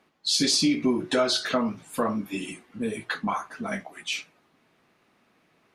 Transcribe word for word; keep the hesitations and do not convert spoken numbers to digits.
Sisebo does come from the Mi'kmaq language.